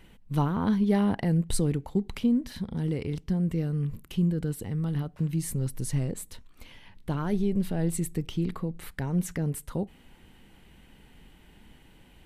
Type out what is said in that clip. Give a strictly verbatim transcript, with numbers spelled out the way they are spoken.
war ja ein Pseudogruppkind. Alle Eltern, deren Kinder das einmal hatten, wissen, was das heißt. Da jedenfalls ist der Kehlkopf ganz, ganz trocken.